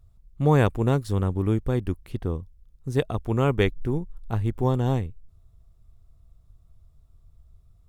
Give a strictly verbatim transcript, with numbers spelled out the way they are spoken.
মই আপোনাক জনাবলৈ পাই দুঃখিত যে আপোনাৰ বেগটো আহি পোৱা নাই